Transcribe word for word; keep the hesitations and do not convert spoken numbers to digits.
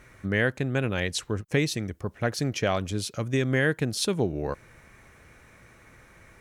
American Mennonites were facing the perplexing challenges of the American Civil War.